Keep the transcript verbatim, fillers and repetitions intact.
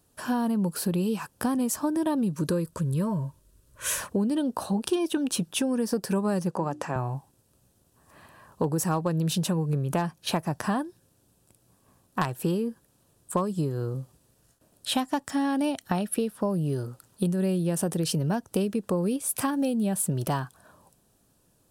카한의 목소리에 약간의 서늘함이 묻어있군요. 오늘은 거기에 좀 집중을 해서 들어봐야 될 것 같아요. 오구사오 번님 신청곡입니다. 샤카칸, I feel for you. 샤카칸의 I feel for you. 이 노래에 이어서 들으신 음악 데이비드 보위 스타맨이었습니다.